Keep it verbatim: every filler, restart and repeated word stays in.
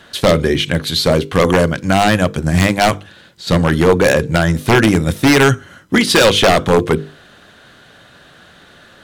Foundation exercise program at nine up in the Hangout. Summer yoga at nine thirty in the theater. Resale shop open